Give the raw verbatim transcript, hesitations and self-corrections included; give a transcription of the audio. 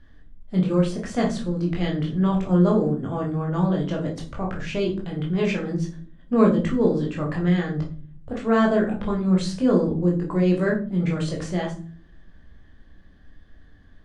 and your success will depend not alone on your knowledge of its proper shape and measurements, nor the tools at your command, but rather upon your skill with the graver and your success.